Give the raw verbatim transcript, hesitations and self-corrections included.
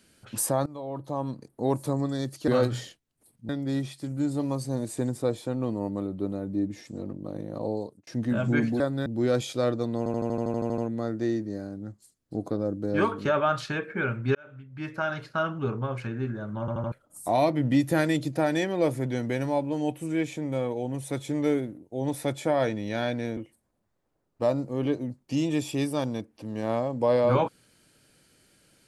Sen de ortam ortamını etki Abi. yaş değiştirdiği zaman sen, senin saçların da normale döner diye düşünüyorum ben ya. O çünkü Yani bu büyük bu yani bu yaşlarda normal değil yani. O kadar beyaz Yok bir. ya ben şey yapıyorum. Bir, bir, bir tane iki tane buluyorum abi şey değil yani normal. Abi bir tane iki taneye mi laf ediyorsun? Benim ablam otuz yaşında. Onun saçında onun saçı aynı. Yani ben öyle deyince şey zannettim ya. Bayağı Yok